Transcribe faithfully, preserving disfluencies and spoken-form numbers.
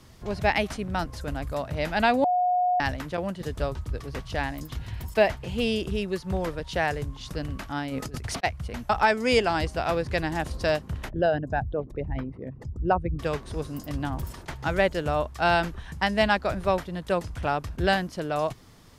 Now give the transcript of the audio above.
It was about eighteen months when I got him, and I wanted a challenge. I wanted a dog that was a challenge, but he he was more of a challenge than I was expecting. I realised that I was going to have to learn about dog behaviour. Loving dogs wasn't enough. I read a lot, um, and then I got involved in a dog club, learnt a lot.